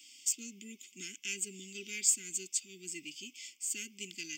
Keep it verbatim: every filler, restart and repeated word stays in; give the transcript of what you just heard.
स्नोब्रुकमा आज मंगलबार साँझ छ बजेदेखि सात दिनका लागि